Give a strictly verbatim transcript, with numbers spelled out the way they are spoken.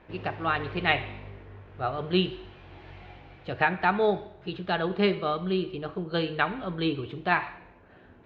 cái cặp loa như thế này vào âm ly. Trở kháng tám ôm khi chúng ta đấu thêm vào âm ly thì nó không gây nóng âm ly của chúng ta.